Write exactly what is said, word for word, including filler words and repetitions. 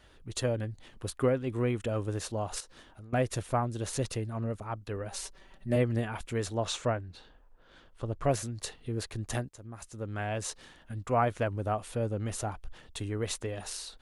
returning, was greatly grieved over this loss, and later founded a city in honour of Abderus, naming it after his lost friend. For the present, he was content to master the mares and drive them without further mishap to Eurystheus.